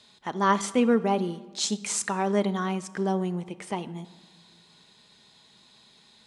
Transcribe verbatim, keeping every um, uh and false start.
At last they were ready, cheeks scarlet and eyes glowing with excitement.